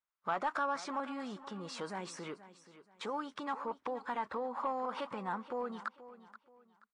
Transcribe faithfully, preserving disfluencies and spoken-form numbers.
和田川下流域に所在する町域の北方から東方を経て南方に